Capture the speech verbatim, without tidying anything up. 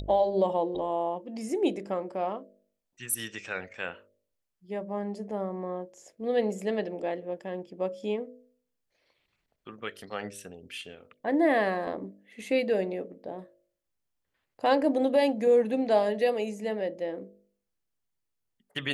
Allah Allah. Bu dizi miydi kanka? Diziydi kanka. Yabancı damat. Bunu ben izlemedim galiba kanki. Bakayım. Dur bakayım hangisineymiş ya. Anam. Şu şey de oynuyor burada. Kanka bunu ben gördüm daha önce ama izlemedim.